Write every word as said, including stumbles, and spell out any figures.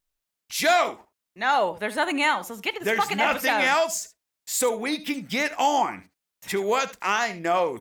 Joe! No, there's nothing else. Let's get to this there's fucking episode. There's nothing else? So we can get on to what I know.